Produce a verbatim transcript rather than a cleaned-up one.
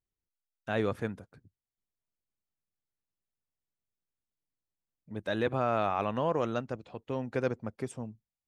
ايوه فهمتك. بتقلبها على نار ولا انت بتحطهم كده بتمكسهم؟